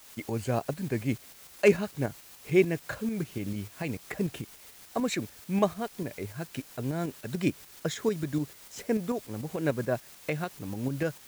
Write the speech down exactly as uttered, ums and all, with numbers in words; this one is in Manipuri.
ꯑꯣꯖꯥ ꯑꯗꯨꯗꯒꯤ ꯑꯩꯍꯥꯛꯅ ꯍꯦꯟꯅ ꯈꯪꯕ ꯍꯦꯜꯂꯤ ꯍꯥꯏꯅ ꯈꯟꯈꯤ ꯑꯃꯁꯨꯡ ꯃꯍꯥꯛꯅ ꯑꯩꯍꯥꯛꯀꯤ ꯑꯉꯥꯡ ꯑꯗꯨꯒꯤ ꯑꯁꯣꯏꯕꯗꯨ ꯁꯦꯝꯗꯣꯛꯅꯕ ꯍꯣꯠꯅꯕꯗ ꯑꯩꯍꯥꯛꯅ ꯃꯉꯣꯟꯗ